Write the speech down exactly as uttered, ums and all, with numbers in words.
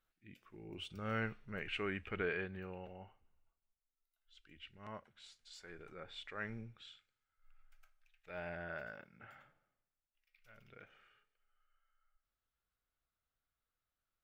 equals no. Make sure you put it in your speech marks to say that they're strings. Then and if